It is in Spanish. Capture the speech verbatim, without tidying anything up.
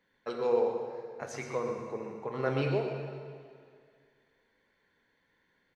algo así con con con un amigo.